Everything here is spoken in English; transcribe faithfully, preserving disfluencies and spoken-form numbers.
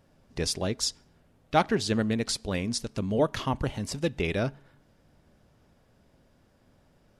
Dislikes. Doctor Zimmerman explains that the more comprehensive the data,